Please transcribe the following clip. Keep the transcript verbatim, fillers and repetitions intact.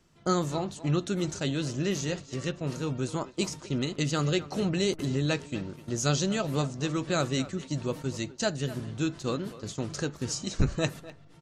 invente une automitrailleuse légère qui répondrait aux besoins exprimés et viendrait combler les lacunes. Les ingénieurs doivent développer un véhicule qui doit peser quatre virgule deux tonnes, attention très précis,